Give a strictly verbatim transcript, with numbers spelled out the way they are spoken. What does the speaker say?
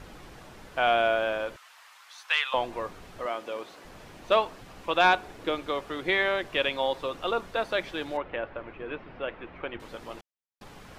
uh, stay longer around those. So for that, gonna go through here, getting also a little. That's actually more cast damage here. This is like the twenty percent one.